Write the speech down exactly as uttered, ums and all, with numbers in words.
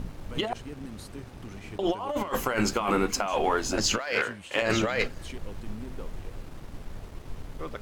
Yeah. A lot of our friends got into Tout Wars this That's right. year. And That's right.